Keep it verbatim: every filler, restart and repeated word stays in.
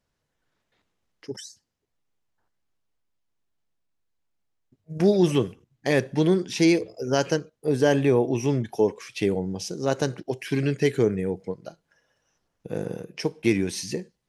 Çok Bu uzun. Evet, bunun şeyi zaten özelliği o, uzun bir korku şeyi olması. Zaten o türünün tek örneği o konuda. Ee, çok geriyor sizi.